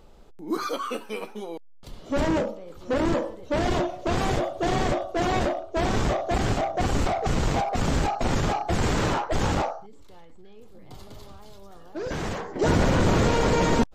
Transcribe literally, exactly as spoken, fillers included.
This guy's neighbor, L O I O L.